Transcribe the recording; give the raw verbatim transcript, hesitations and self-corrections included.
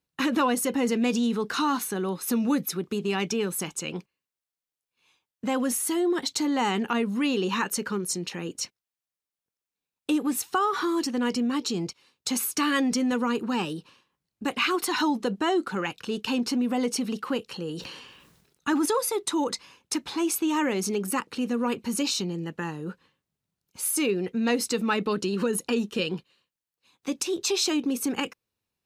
though I suppose a medieval castle or some woods would be the ideal setting. There was so much to learn I really had to concentrate. It was far harder than I'd imagined to stand in the right way, but how to hold the bow correctly came to me relatively quickly. I was also taught to place the arrows in exactly the right position in the bow. Soon, most of my body was aching. The teacher showed me some exercises